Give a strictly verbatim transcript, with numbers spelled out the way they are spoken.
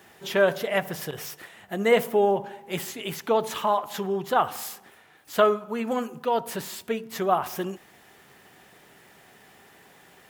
church at Ephesus, and therefore it's, it's God's heart towards us. So we want God to speak to us, and